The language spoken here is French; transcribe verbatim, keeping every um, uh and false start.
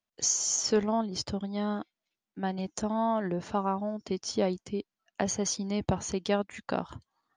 Selon l'historien Manéthon, le pharaon Téti a été assassiné par ses gardes du corps.